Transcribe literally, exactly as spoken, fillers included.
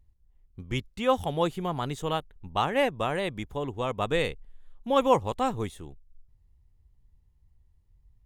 বিত্তীয় সময়সীমা মানি চলাত বাৰে বাৰে বিফল হোৱাৰ বাবে মই বৰ হতাশ হৈছোঁ।